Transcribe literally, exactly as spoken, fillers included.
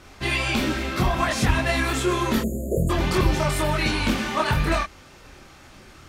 Qu'on voit jamais le jour, qu'on couche dans son lit, on a pleuré.